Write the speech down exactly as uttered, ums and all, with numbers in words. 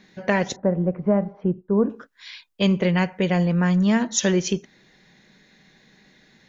Derrotats per l'exèrcit turc, entrenat per Alemanya, sol·licitaren